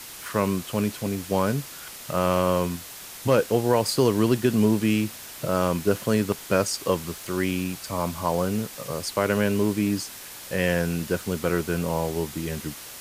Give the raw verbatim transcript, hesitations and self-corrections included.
from twenty twenty-one. Um, but overall, still a really good movie. Um, definitely the best of the three Tom Holland uh, Spider-Man movies, and definitely better than all of the Andrew